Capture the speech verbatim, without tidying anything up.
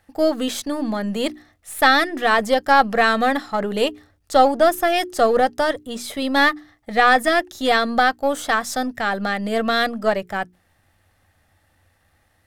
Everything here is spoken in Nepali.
को विष्णु मन्दिर सान राज्यका ब्राह्मणहरूले चौध सय चौरत्तर इस्वीमा राजा कियाम्बाको शासनकालमा निर्माण गरेका